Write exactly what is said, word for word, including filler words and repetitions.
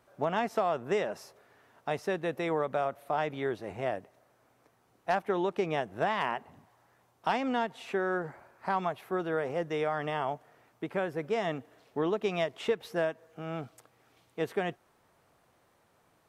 When I saw this, I said that they were about five years ahead. After looking at that, I am not sure how much further ahead they are now, because again, we're looking at chips that mm, it's going to